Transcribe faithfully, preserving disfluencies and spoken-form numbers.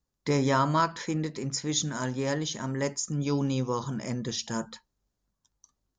Der Jahrmarkt findet inzwischen alljährlich am letzten Juniwochenende statt.